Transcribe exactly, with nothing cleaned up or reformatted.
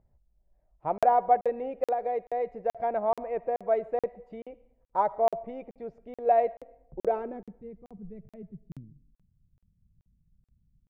हमरा बड्ड नीक लगैत अछि जखन हम एतय बैसैत छी आ कॉफीक चुस्की लैत उड़ानक टेकऑफ देखैत छी।